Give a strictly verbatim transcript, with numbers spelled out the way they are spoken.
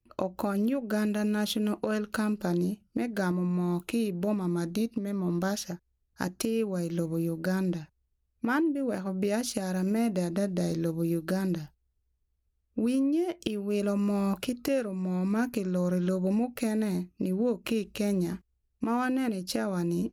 okony Uganda National Oil Company me gamo mo ki i boma madit me Mombasa atir wa i lobo Uganda. Man biweko biashara mede adada i lobo Uganda. Winye i wilo mo ki tero mo ma ki loro i lobo mukene ni wok ki Kenya ma waneno i cawani